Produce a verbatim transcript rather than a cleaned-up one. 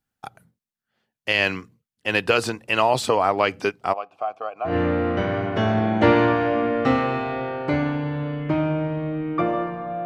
And and it doesn't. And also, I like that. I like the fact that right now.